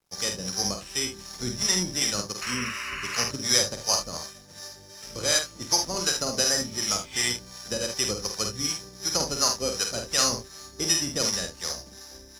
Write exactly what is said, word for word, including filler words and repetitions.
conquête d'un nouveau marché peut dynamiser l'entreprise et contribuer à sa croissance. Bref, il faut prendre le temps d'analyser le marché, d'adapter votre produit, tout en faisant preuve de patience et de détermination.